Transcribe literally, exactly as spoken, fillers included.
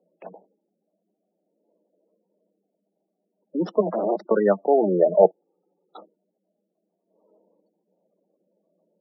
Uskontohistorian koulujen oppi.